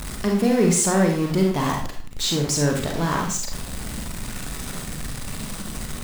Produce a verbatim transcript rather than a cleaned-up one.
"I'm very sorry you did that," she observed at last.